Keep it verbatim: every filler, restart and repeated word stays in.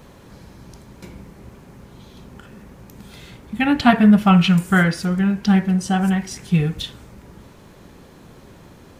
You're going to type in the function first, so we're going to type in seven x cubed